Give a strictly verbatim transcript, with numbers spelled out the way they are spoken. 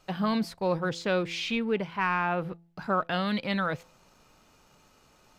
homeschool her so she would have her own inner